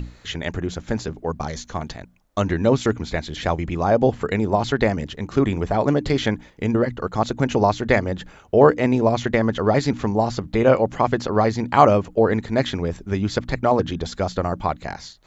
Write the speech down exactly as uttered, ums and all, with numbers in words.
and produce offensive or biased content. Under no circumstances shall we be liable for any loss or damage, including, without limitation, indirect or consequential loss or damage, or any loss or damage arising from loss of data or profits arising out of or in connection with the use of technology discussed on our podcast.